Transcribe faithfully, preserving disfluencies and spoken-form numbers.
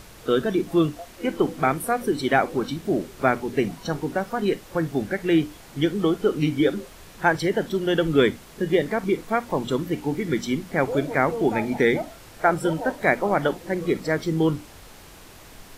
tới các địa phương tiếp tục bám sát sự chỉ đạo của chính phủ và của tỉnh trong công tác phát hiện, khoanh vùng cách ly những đối tượng nghi nhiễm, hạn chế tập trung nơi đông người, thực hiện các biện pháp phòng chống dịch Covid mười chín theo khuyến cáo của ngành y tế, tạm dừng tất cả các hoạt động thanh kiểm tra chuyên môn,